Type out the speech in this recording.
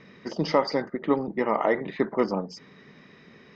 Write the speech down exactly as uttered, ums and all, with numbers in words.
Wissenschaftsentwicklung ihre eigentliche Brisanz.